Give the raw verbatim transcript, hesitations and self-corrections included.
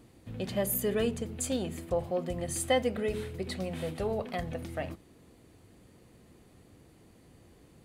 It has serrated teeth for holding a steady grip between the door and the frame.